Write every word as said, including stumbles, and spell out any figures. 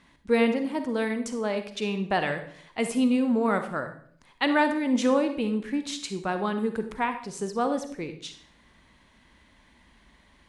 Brandon had learned to like Jane better as he knew more of her, and rather enjoyed being preached to by one who could practice as well as preach.